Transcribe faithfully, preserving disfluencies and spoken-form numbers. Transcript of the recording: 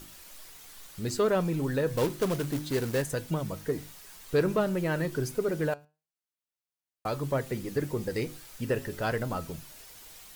மிசோராமில் உள்ள பௌத்த மதத்தைச் சேர்ந்த சக்மா மக்கள் பெரும்பான்மையான கிறிஸ்தவர்களால் பாகுபாட்டை எதிர்கொண்டதே இதற்கு காரணமாகும்.